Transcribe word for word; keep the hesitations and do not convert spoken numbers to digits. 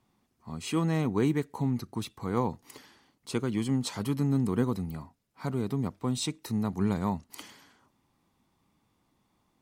어, 시온의 Way Back Home 듣고 싶어요. 제가 요즘 자주 듣는 노래거든요. 하루에도 몇 번씩 듣나 몰라요.